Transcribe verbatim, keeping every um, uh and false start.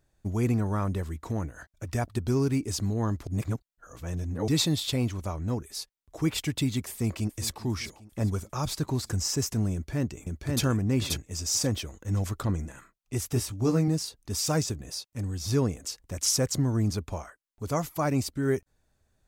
Waiting around every corner. Adaptability is more important. And conditions change without notice. Quick strategic thinking is crucial. And with obstacles consistently impending, impending, determination is essential in overcoming them. It's this willingness, decisiveness, and resilience that sets Marines apart. With our fighting spirit,